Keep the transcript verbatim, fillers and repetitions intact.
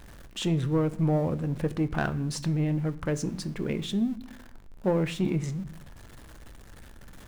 she's worth more than fifty pounds to me in her present situation, or she isn't.